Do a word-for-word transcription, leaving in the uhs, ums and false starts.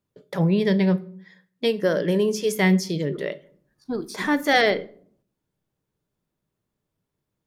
统一的那个那个零零七三七对不对？它在